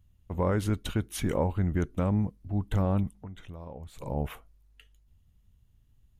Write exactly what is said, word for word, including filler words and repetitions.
Weise tritt sie auch in Vietnam, Bhutan und Laos auf.